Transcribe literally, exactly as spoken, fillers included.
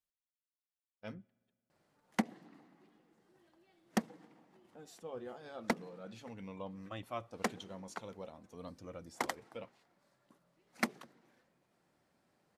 Eh? Eh, storia, e eh, allora, diciamo che non l'ho mai fatta perché giocavamo a scala quaranta durante l'ora di storia, però...